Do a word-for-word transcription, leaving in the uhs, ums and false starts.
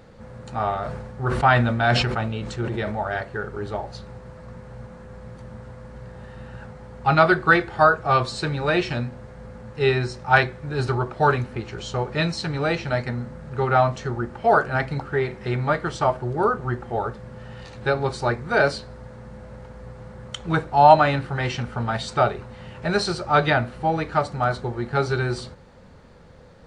uh, refine the mesh if I need to to get more accurate results. Another great part of simulation is I is the reporting feature. So in simulation I can go down to report and I can create a Microsoft Word report that looks like this with all my information from my study. And this is again fully customizable because it is